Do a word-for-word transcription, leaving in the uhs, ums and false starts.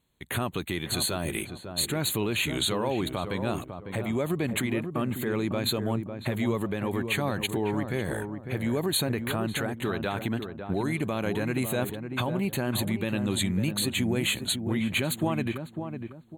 Complicated society. Stressful issues are always popping up. Have you ever been treated unfairly by someone? Have you ever been overcharged for a repair? Have you ever signed a contract or a document? Worried about identity theft? How many times have you been in those unique situations where you just wanted to